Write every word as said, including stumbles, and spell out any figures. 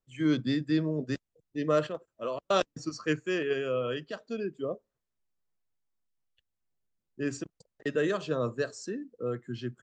dieux, des démons, des, des machins. Alors là, il se serait fait euh, écarteler, tu vois. Et, c'est- et d'ailleurs, j'ai un verset euh, que j'ai